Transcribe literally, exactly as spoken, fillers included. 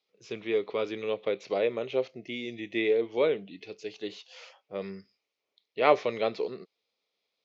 sind wir quasi nur noch bei zwei Mannschaften, die in die D E L wollen, die tatsächlich, ähm, ja, von ganz unten